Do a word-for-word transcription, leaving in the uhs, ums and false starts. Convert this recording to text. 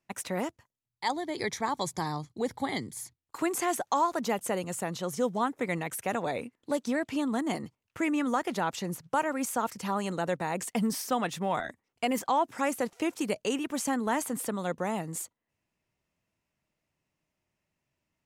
Next trip? Elevate your travel style with Quince. Quince has all the jet-setting essentials you'll want for your next getaway, like European linen, premium luggage options, buttery soft Italian leather bags, and so much more. And is all priced at fifty to eighty percent less than similar brands.